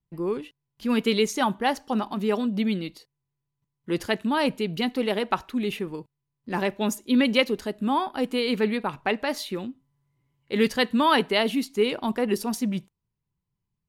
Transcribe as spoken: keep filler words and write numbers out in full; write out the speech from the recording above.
gauche, qui ont été laissés en place pendant environ dix minutes. Le traitement a été bien toléré par tous les chevaux. La réponse immédiate au traitement a été évaluée par palpation et le traitement a été ajusté en cas de sensibilité.